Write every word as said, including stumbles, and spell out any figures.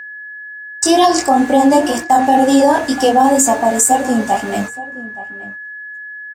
Gerald comprende que está perdido y que va a desaparecer de Internet.